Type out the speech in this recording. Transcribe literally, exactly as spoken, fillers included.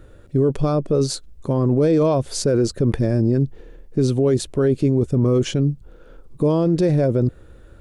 "Your papa's gone way off," said his companion, his voice breaking with emotion. "Gone to heaven."